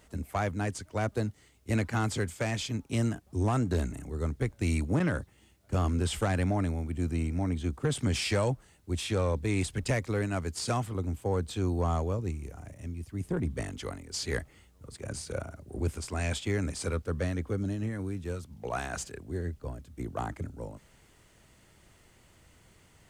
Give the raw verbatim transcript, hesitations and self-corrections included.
and Five Nights at Clapton in a concert fashion in London. And we're going to pick the winner come this Friday morning when we do the Morning Zoo Christmas show, which will be spectacular in of itself. We're looking forward to, uh, well, the uh, M U three thirty band joining us here. Those guys uh, were with us last year, and they set up their band equipment in here, and we just blasted. We're going to be rocking and rolling.